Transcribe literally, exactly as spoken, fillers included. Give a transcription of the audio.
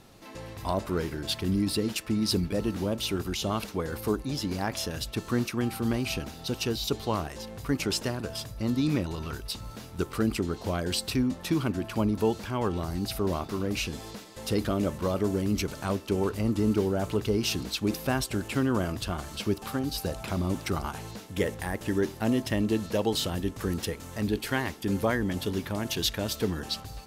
Operators can use H P's embedded web server software for easy access to printer information such as supplies, printer status, and email alerts. The printer requires two two hundred twenty volt power lines for operation. Take on a broader range of outdoor and indoor applications with faster turnaround times with prints that come out dry. Get accurate, unattended, double-sided printing and attract environmentally conscious customers.